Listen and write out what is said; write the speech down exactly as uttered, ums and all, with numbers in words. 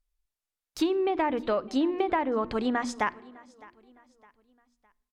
金メダルと銀メダルを取りました。